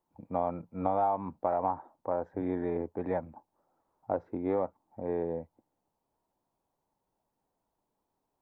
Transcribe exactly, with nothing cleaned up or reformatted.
no, no daban para más, para seguir eh, peleando. Así que bueno, eh,